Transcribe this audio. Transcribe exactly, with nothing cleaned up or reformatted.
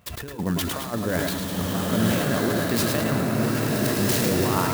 Pilgrim's Progress. A man with his family. Why?